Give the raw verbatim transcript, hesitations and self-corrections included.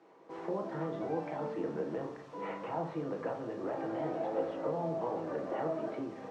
Four times more calcium than milk. Calcium the government recommends for strong bones and healthy teeth.